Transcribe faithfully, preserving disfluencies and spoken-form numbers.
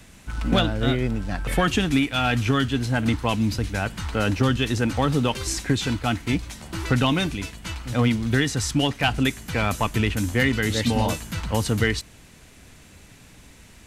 Well, uh, fortunately, uh, Georgia doesn't have any problems like that. Uh, Georgia is an Orthodox Christian country, predominantly. Mm-hmm. I mean, there is a small Catholic uh, population, very, very, very small. small. Also very